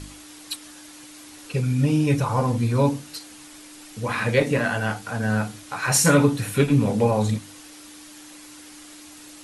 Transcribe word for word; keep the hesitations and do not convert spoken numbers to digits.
كمية عربيات وحاجات، يعني انا انا حاسس ان انا كنت في فيلم، والله العظيم.